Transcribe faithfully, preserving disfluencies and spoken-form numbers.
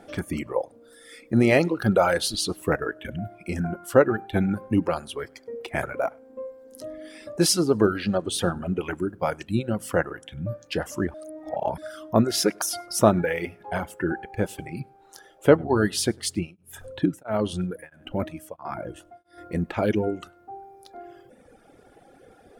Cathedral in the Anglican Diocese of Fredericton in Fredericton, New Brunswick, Canada. This is a version of a sermon delivered by the Dean of Fredericton, Geoffrey Law, on the sixth Sunday after Epiphany, February sixteenth, two thousand twenty-five, entitled